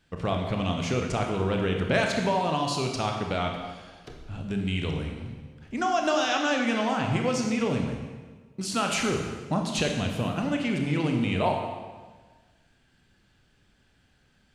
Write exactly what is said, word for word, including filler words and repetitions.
A problem coming on the show to talk a little Red Raider basketball and also talk about uh, the needling. You know what? No, I'm not even going to lie. He wasn't needling me. It's not true. I'll have to check my phone. I don't think he was needling me at all.